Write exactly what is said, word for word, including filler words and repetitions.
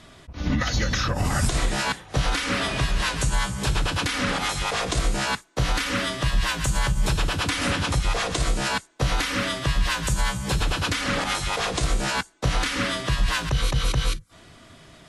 Megatron.